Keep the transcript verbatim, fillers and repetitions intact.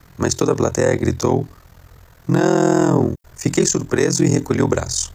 mas toda a plateia gritou: "Não!". Fiquei surpreso e recolhi o braço.